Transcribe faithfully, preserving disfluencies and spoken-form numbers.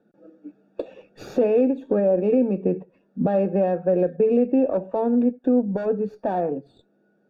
Sales were limited by the availability of only two body styles.